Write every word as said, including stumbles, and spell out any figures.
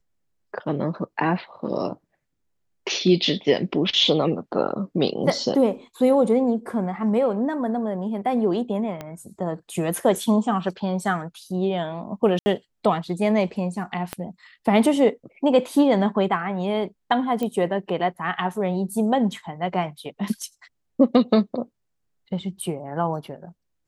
可能和 F 和 T 之间不是那么的明显。对，所以我觉得你可能还没有那么那么的明显，但有一点点的决策倾向是偏向 T 人，或者是短时间内偏向 F 人。反正就是那个 T 人的回答，你当下就觉得给了咱 F 人一记闷拳的感觉，真是绝了，我觉得。